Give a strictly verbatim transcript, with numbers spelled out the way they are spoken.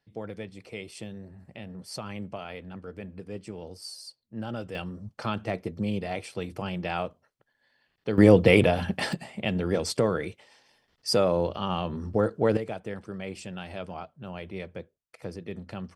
Board of Education and signed by a number of individuals. None of them contacted me to actually find out the real data and the real story. So um, where, where they got their information, I have no idea, but because it didn't come